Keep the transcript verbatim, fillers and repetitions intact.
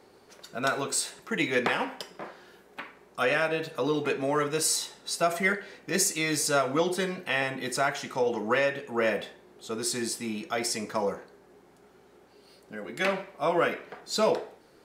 And that looks pretty good now. I added a little bit more of this stuff here. This is uh, Wilton, and it's actually called Red Red. So this is the icing color. There we go. All right, so